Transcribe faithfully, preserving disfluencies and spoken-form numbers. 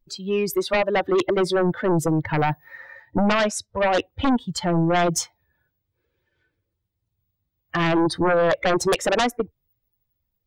to use this rather lovely alizarin crimson colour. Nice bright pinky tone red. And we're going to mix up a nice big